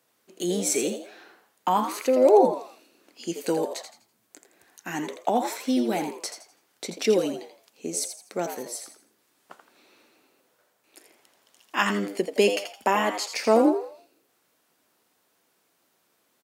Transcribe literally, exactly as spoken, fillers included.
easy after all, he thought, and off he went to join his brothers. And the big bad troll?